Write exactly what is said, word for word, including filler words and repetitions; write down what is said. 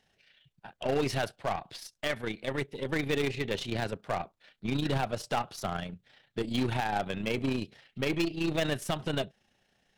always has props. Every every every video she does, she has a prop. You need to have a stop sign that you have, and maybe maybe even it's something that